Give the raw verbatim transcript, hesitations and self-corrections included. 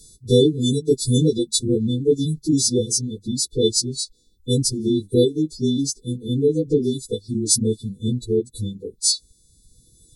They wanted the candidate to remember the enthusiasm of these places, and to leave greatly pleased and under the belief that he was making untold converts.